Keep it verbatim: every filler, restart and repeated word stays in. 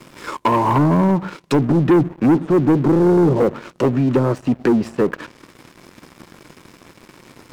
Aha, to bude něco dobrého, povídá si pejsek.